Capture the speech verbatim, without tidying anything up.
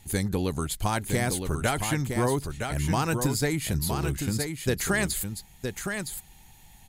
Thingidelivers podcast Thing production, podcast, growth, production, and monetization growth, and solutions monetization that transfer that transfer.